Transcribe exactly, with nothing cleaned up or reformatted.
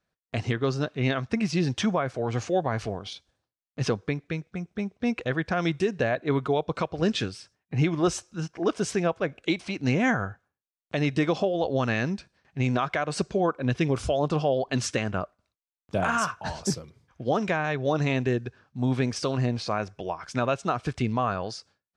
And here goes, the, you know, I think he's using two by fours or four by fours. And so bink, bink, bink, bink, bink. Every time he did that, it would go up a couple inches. And he would lift, lift this thing up like eight feet in the air. And he'd dig a hole at one end, and he'd knock out a support, and the thing would fall into the hole and stand up. That's ah! awesome. One guy, one-handed, moving Stonehenge-sized blocks. Now, that's not fifteen miles.